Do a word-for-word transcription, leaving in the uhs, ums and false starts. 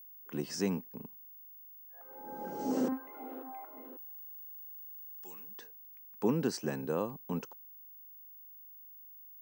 sinken. Bund, Bundesländer und